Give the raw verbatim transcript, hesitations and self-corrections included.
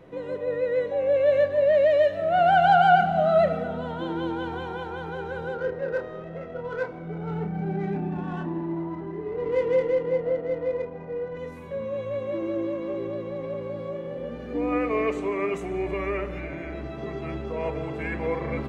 Quel seul souvenir d'un tabou